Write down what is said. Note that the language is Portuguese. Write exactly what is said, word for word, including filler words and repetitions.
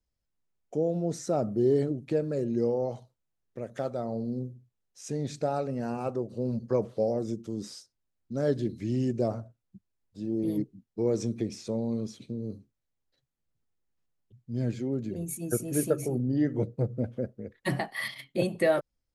Como saber o que é melhor para cada um, sem estar alinhado com propósitos, né, de vida, de Sim, boas intenções. com- Me ajude, sim, sim, sim, reflita sim, sim. comigo. Então.